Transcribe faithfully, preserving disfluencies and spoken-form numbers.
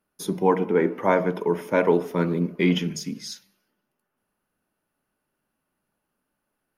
supported by private or federal funding agencies.